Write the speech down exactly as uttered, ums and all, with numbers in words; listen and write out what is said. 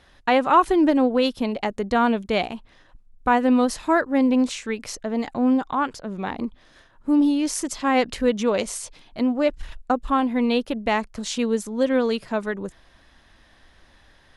I have often been awakened at the dawn of day by the most heart-rending shrieks of an own aunt of mine, whom he used to tie up to a joist and whip upon her naked back till she was literally covered with